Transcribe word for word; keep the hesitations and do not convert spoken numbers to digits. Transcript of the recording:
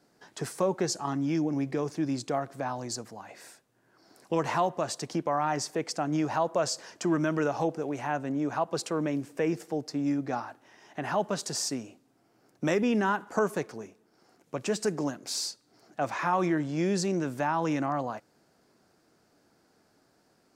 to focus on you when we go through these dark valleys of life. Lord, help us to keep our eyes fixed on you. Help us to remember the hope that we have in you. Help us to remain faithful to you, God. And help us to see, maybe not perfectly, but just a glimpse of how you're using the valley in our life